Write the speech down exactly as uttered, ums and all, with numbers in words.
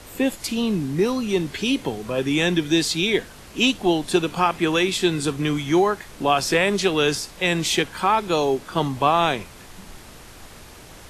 fifteen million people by the end of this year, equal to the populations of New York, Los Angeles, and Chicago combined.